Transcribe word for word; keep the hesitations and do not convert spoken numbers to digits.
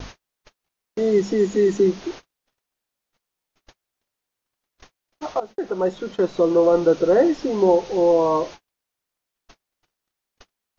Sì, sì, sì, sì. No, aspetta, ma è successo al novantatreesimo o a...